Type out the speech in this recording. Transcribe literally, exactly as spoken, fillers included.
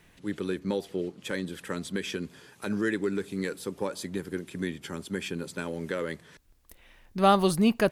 We believe multiple chains of transmission, and really we're looking at some quite significant community transmission that's now ongoing. Dva voznika